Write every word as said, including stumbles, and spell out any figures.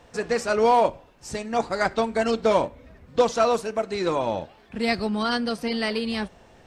Se te salvó, se enoja Gastón Canuto. dos a dos el partido. Reacomodándose en la línea